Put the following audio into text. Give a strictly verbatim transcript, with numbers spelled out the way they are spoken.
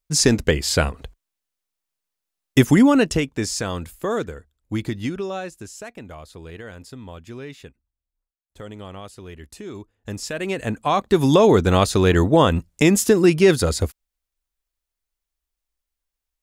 synth bass sound. If we want to take this sound further, we could utilize the second oscillator and some modulation. Turning on oscillator two and setting it an octave lower than oscillator one instantly gives us a